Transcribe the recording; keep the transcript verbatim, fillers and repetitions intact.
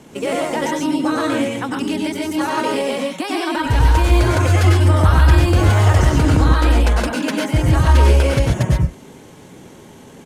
Yeah, gotta show me want it. I'm gonna get this thing started. Yeah, I'm about to get it. Go on it. Gotta show me want it. I'm gonna get this thing started.